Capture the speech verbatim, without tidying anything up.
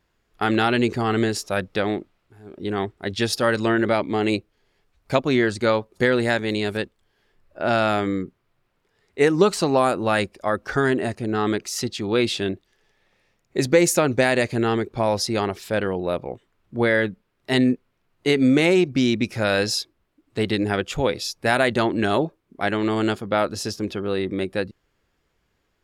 I'm not an economist. I don't, you know, I just started learning about money a couple years ago, barely have any of it. Um, it looks a lot like our current economic situation is based on bad economic policy on a federal level, where, and it may be because they didn't have a choice. That I don't know. I don't know enough about the system to really make that